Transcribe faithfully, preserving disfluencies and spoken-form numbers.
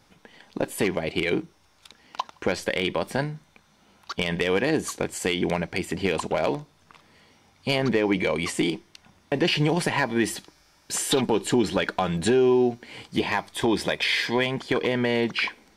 let's say right here, press the A button, and there it is. Let's say you want to paste it here as well, and there we go. You see? In addition, you also have these simple tools like undo. You have tools like shrink your image.